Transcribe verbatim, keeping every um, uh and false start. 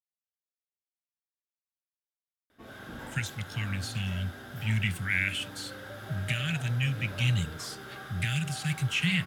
Chris McClarty song, Beauty for Ashes. God of the new beginnings. God of the second chance.